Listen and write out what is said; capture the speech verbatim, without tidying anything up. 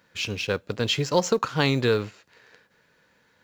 relationship, but then she's also kind of